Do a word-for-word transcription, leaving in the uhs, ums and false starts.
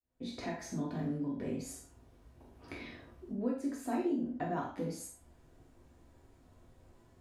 text multilingual base. What's exciting about this